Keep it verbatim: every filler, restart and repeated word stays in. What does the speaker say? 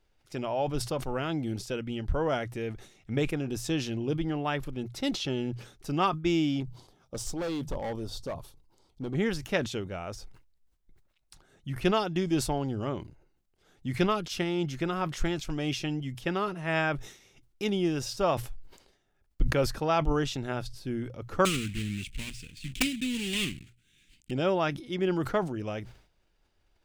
and all this stuff around you instead of being proactive and making a decision, living your life with intention to not be a slave to all this stuff. Now, but here's the catch, though, guys. You cannot do this on your own. You cannot change. You cannot have transformation. You cannot have any of this stuff because collaboration has to occur during this process. You can't do it alone. You know, like even in recovery, like